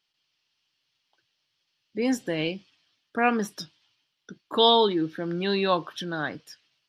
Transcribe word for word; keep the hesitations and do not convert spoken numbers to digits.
Wednesday promised to call you from New York tonight.